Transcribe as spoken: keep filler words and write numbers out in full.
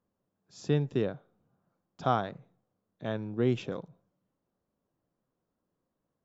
Cynthia Tai and Rachelle